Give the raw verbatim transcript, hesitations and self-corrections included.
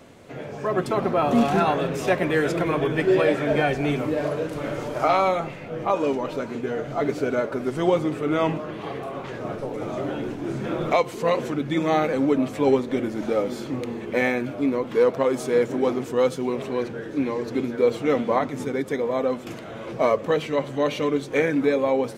Robert, talk about uh, how the secondary is coming up with big plays when guys need them. Uh, I love our secondary. I can say that because if it wasn't for them up front for the D-line, it wouldn't flow as good as it does. And, you know, they'll probably say if it wasn't for us, it wouldn't flow as, you know, as good as it does for them. But I can say they take a lot of uh, pressure off of our shoulders, and they allow us